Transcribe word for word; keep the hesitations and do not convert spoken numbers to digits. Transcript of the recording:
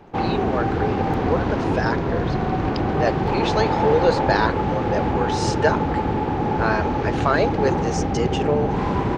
be more creative? What are the factors that usually hold us back or that we're stuck? Um, I find with this digital